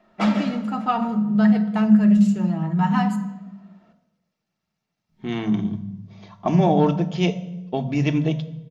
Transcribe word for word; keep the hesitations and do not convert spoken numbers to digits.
Benim kafamda hepten karışıyor yani. Ben her Hmm. Ama oradaki o birimdeki